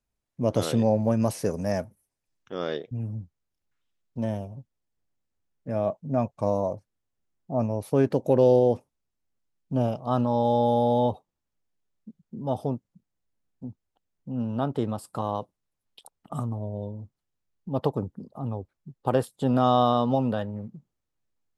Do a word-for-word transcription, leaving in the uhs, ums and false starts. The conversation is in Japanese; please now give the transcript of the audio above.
私はい。も思いますよね。はい。うん。ねえ。いや、なんか、あの、そういうところ、ね、あのーまあ、ほん、うん、なんて言いますか、あのーまあ、特に、あの、パレスチナ問題に